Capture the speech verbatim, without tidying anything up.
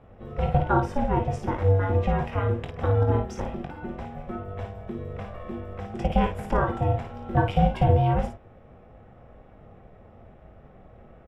You can also register and manage your account on the website. To get started, locate your nearest